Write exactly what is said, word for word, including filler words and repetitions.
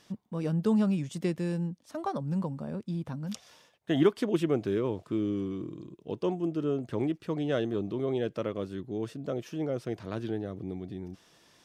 뭐 연동형이 유지되든 상관없는 건가요? 이 당은? 그러니까 이렇게 보시면 돼요. 그 어떤 분들은 병립형이냐 아니면 연동형이냐에 따라 가지고 신당의 추진 가능성이 달라지느냐 묻는 분이 있는데